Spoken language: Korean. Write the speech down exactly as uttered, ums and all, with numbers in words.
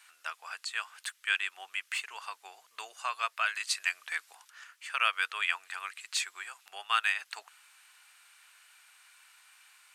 한다고 하지요. 특별히 몸이 피로하고 노화가 빨리 진행되고 혈압에도 영향을 끼치고요. 몸 안에 독